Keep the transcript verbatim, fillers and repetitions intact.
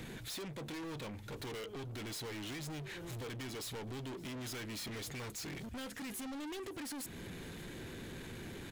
всем патриотам, которые отдали свои жизни в борьбе за свободу и независимость нации. На открытии монумента присутствует